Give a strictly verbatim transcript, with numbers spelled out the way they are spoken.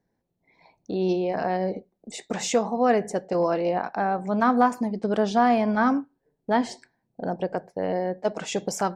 І про що говорить ця теорія? Вона, власне, відображає нам, знаєш, наприклад, те, про що писав